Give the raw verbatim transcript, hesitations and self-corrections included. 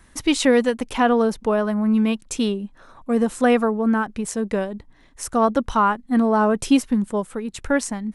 Just be sure that the kettle is boiling when you make tea, or the flavor will not be so good. Scald the pot and allow a teaspoonful for each person.